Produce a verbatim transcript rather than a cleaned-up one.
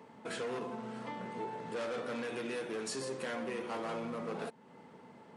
शऊर उजागर करने के लिए एनसीसी कैंप भी हाल हाल में